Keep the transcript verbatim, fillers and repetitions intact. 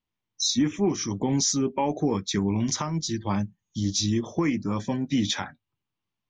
其附属公司包括九龙仓集团以及汇德丰地产。